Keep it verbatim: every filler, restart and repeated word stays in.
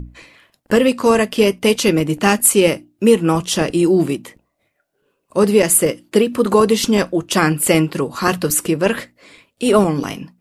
Prvi korak je tečaj meditacije, mirnoća i uvid. Odvija se tri put godišnje u Chan centru Hartovski vrh i online.